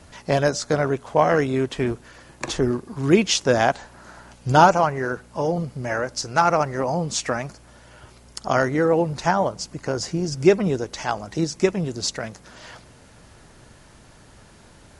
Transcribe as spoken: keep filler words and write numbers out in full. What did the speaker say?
And it's going to require you to, to reach that, not on your own merits and not on your own strength or your own talents, because He's given you the talent. He's given you the strength.